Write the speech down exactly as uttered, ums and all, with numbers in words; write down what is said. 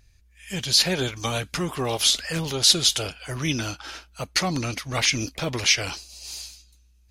It is headed by Prokhorov's elder sister, Irina, a prominent Russian publisher.